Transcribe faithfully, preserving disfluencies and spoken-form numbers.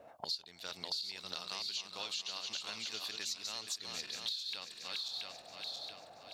Außerdem werden aus mehreren arabischen Golfstaaten Angriffe des Irans gemeldet.